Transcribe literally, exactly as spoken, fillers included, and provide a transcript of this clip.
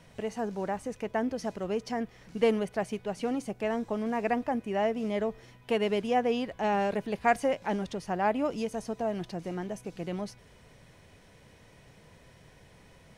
Empresas voraces que tanto se aprovechan de nuestra situación y se quedan con una gran cantidad de dinero que debería de ir a reflejarse a nuestro salario, y esa es otra de nuestras demandas que queremos